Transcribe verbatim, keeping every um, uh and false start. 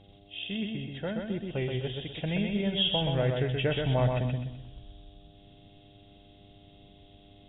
She currently plays with the Canadian songwriter Jeff Martin.